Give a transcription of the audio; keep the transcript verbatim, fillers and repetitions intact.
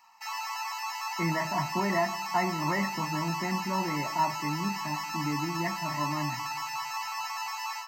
En las afueras hay restos de un templo de Artemisa y de villas romanas.